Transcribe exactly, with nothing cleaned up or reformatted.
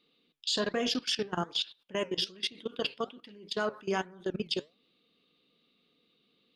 Serveis opcionals: prèvia sol·licitud es pot utilitzar el piano de mitja